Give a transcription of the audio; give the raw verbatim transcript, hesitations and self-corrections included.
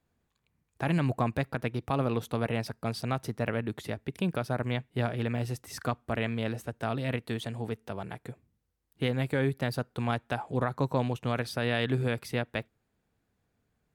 Tarinan mukaan Pekka teki palvelustoveriensa kanssa natsitervehdyksiä pitkin kasarmia ja ilmeisesti skapparien mielestä tämä oli erityisen huvittava näky. Lieneekö yhteen sattuma, että ura kokoomusnuorissa jäi lyhyeksi ja Pekka